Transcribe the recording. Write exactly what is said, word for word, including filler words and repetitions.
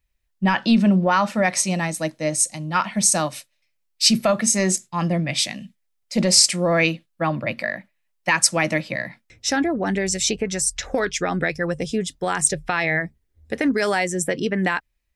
Not even while Phyrexianized like this, and not herself, she focuses on their mission, to destroy Realmbreaker. That's why they're here. Chandra wonders if she could just torch Realmbreaker with a huge blast of fire, but then realizes that even that